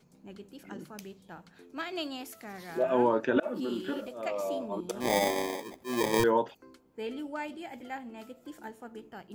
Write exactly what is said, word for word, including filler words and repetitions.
Negatif alfa beta. Maknanya sekarang Y dekat sini value Y dia adalah negatif alfa beta.